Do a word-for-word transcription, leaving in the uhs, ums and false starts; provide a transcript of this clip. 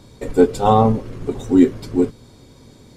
At that time, equipped with